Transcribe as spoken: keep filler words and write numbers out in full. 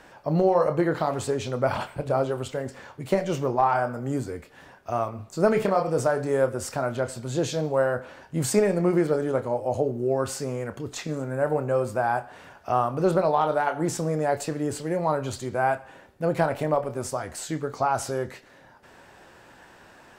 a more, a bigger conversation about adagio for strings. We can't just rely on the music. Um, so then we came up with this idea of this kind of juxtaposition where you've seen it in the movies where they do like a, a whole war scene or Platoon, and everyone knows that. Um, but there's been a lot of that recently in the activities, so we didn't want to just do that. Then we kind of came up with this like super classic